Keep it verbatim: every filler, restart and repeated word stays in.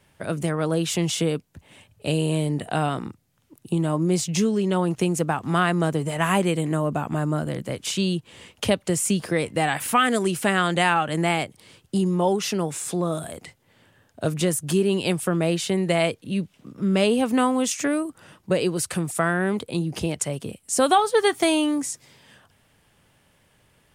of their relationship and, um, you know, Miss Julie knowing things about my mother that I didn't know about my mother, that she kept a secret that I finally found out, and that emotional flood of just getting information that you may have known was true, but it was confirmed and you can't take it. So those are the things